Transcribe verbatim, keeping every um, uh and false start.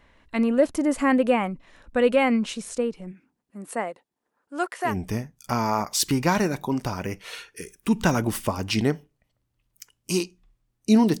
And he lifted his hand again, but again she stayed him and said, Look that... a spiegare e raccontare eh, tutta la goffaggine e in un